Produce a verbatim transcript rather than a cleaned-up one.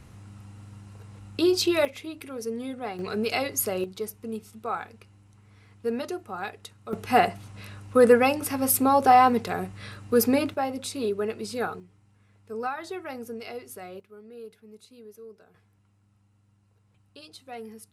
Each year a tree grows a new ring on the outside just beneath the bark. The middle part, or pith, where the rings have a small diameter, was made by the tree when it was young. The larger rings on the outside were made when the tree was older. Each ring has